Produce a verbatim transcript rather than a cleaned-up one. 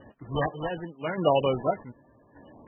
He hasn't learned all those lessons.